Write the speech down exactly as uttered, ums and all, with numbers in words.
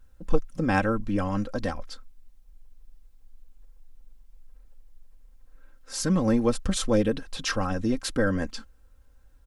put the matter beyond a doubt. Semele was persuaded to try the experiment.